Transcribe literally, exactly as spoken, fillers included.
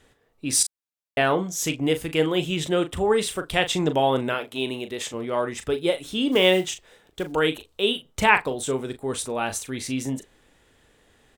He's down significantly. He's notorious for catching the ball and not gaining additional yardage, but yet he managed to break eight tackles over the course of the last three seasons.